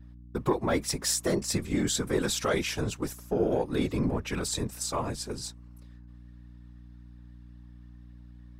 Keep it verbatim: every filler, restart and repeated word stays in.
The book makes extensive use of illustrations with four leading modular synthesizers.